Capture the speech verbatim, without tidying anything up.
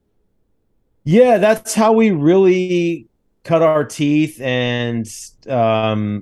Yeah, that's how we really cut our teeth and um,